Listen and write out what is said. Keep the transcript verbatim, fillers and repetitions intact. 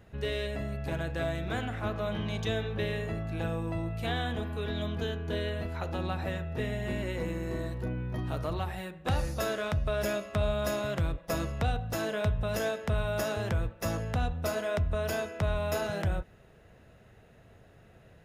أنا دايما حضني جنبك، لو كانوا كلهم ضدك حضل أحبك، حضل أحبك.